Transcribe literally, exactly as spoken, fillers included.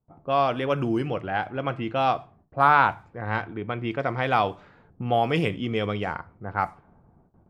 ก็เรียกว่าดูไม่หมดแล้วแล้วบางทีก็พลาดนะฮะหรือบางทีก็ทำให้เรามองไม่เห็นอีเมลบางอย่างนะครับ